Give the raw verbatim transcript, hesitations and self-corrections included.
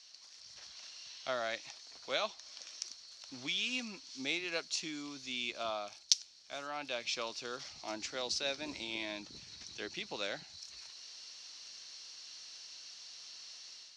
All right. Well, we made it up to the uh, Adirondack shelter on Trail seven, and there are people there.